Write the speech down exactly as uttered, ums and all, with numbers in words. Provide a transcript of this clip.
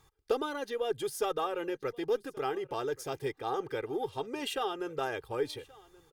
તમારા જેવા જુસ્સાદાર અને પ્રતિબદ્ધ પ્રાણીપાલક સાથે કામ કરવું હંમેશાં આનંદદાયક હોય છે.